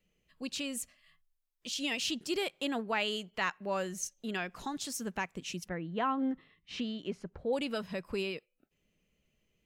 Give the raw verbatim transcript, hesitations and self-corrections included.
which is, she, you know, she did it in a way that was, you know, conscious of the fact that she's very young. She is supportive of her queer